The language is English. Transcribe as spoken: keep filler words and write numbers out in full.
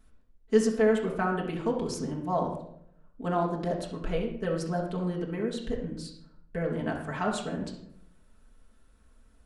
His affairs were found to be hopelessly involved. When all the debts were paid, there was left only the merest pittance, barely enough for house rent.